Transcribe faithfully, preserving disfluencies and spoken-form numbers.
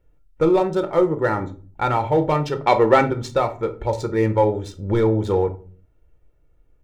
the London Overground, and a whole bunch of other random stuff that possibly involves wheels or